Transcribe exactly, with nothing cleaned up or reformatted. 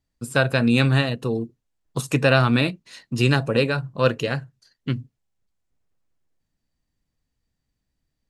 संसार का नियम है तो उसकी तरह हमें जीना पड़ेगा, और क्या। हम्म।